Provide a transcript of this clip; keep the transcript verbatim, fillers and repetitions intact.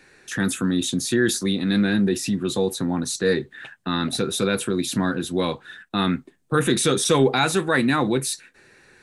transformation seriously, and in the end they see results and want to stay. Um, so, so that's really smart as well. Um, perfect. So, so as of right now, what's